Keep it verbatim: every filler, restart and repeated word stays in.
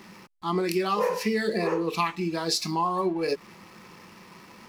I'm going to get off of here, and we'll talk to you guys tomorrow with